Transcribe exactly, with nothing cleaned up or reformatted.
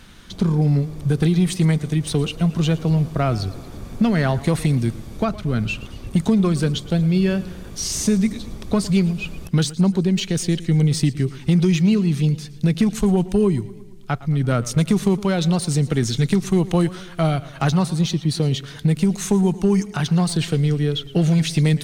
Este rumo de atrair investimento, atrair pessoas, é um projeto a longo prazo. Não é algo que ao fim de quatro anos e com dois anos de pandemia se conseguimos. Mas não podemos esquecer que o município, em dois mil e vinte, naquilo que foi o apoio à comunidade, naquilo que foi o apoio às nossas empresas, naquilo que foi o apoio uh, às nossas instituições, naquilo que foi o apoio às nossas famílias, houve um investimento